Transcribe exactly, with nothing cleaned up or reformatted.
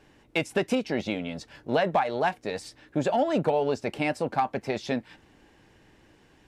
It's the teachers' unions, led by leftists, whose only goal is to cancel competition